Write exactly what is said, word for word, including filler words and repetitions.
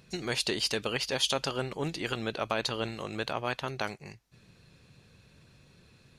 möchte ich der Berichterstatterin und ihren Mitarbeiterinnen und Mitarbeitern danken.